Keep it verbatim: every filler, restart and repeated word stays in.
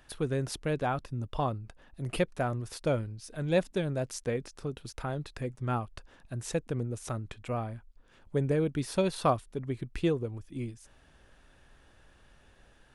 were then spread out in the pond and kept down with stones, and left there in that state till it was time to take them out and set them in the sun to dry, when they would be so soft that we could peel them with ease.